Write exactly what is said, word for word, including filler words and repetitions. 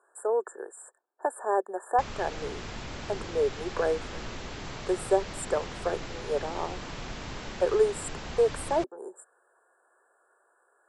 soldiers has had an effect on me and made me braver. The Zets don't frighten me at all. At least, they excite me.